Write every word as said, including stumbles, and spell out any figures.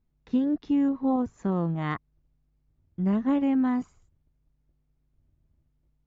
緊急放送が流れます。